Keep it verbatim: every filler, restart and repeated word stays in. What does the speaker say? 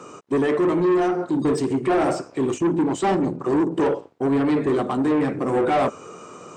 de la economía intensificadas en los últimos años, producto obviamente de la pandemia provocada